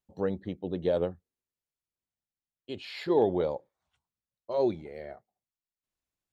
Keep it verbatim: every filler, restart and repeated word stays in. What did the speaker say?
bring people together? It sure will. Oh, yeah.